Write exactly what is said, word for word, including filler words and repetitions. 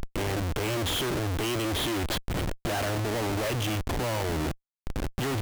and ban certain bathing suits that are more Reggie prone. You're